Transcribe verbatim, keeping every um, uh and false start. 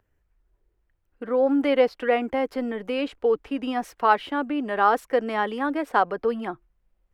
रोम दे रैस्टोरैंटै च निर्देश पोथी दियां सफारशां बी नरास करने आह्लियां गै साबत होइयां।